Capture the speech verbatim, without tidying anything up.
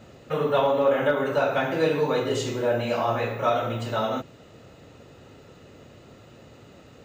గ్రామంలో రెండవ విడత కంటి వెలుగు వైద్య శిబిరాన్ని ఆమె ప్రారంభించిన